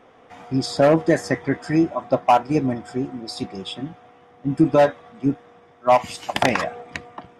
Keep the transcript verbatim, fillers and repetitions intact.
He served as secretary of the parliamentary investigation into the Dutroux affair.